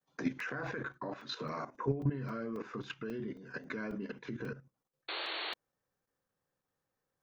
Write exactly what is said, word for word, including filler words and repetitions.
The traffic officer pulled me over for speeding and gave me a ticket.